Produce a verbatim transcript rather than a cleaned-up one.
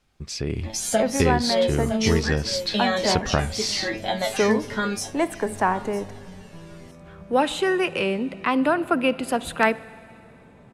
So is to resist, and suppress. The truth, and that so, truth comes. Let's get started. Watch till the end and don't forget to subscribe.